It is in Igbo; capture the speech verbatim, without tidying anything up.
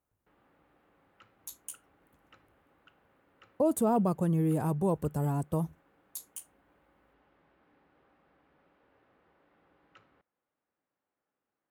Otu agbakọnyere abụọ pụtara atọ.